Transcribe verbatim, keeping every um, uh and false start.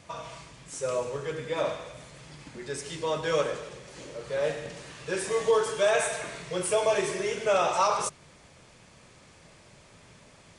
So we're good to go. We just keep on doing it, okay? This move works best when somebody's leading the opposite.